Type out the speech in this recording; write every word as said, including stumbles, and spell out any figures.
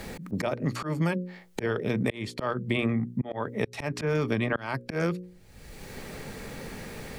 gut improvement. They're, they start being more attentive and interactive.